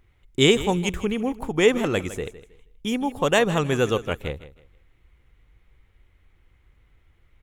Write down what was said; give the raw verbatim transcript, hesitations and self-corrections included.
এই সংগীত শুনি মোৰ খুবেই ভাল লাগিছে। ই মোক সদায় ভাল মেজাজত ৰাখে।